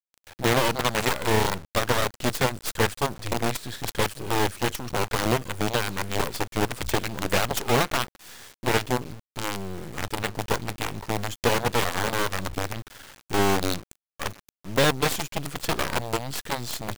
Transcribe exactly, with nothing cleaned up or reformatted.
Det var op, når man her, øh, der kan være et guitar skrifter, de kinesiske skrifter, øh, flere tusind år gamle, og videre, at man jo altså dyrker fortællingen om verdens undergang i regionen, øh, og den der guddommelige gennem kunne stoppe der og noget, der med det. Øh, hvad, hvad synes du, det fortæller om menneskets